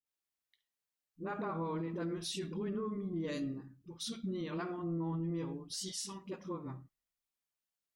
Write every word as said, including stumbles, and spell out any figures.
La parole est à Monsieur Bruno Millienne, pour soutenir l'amendement numéro six cent quatre-vingts.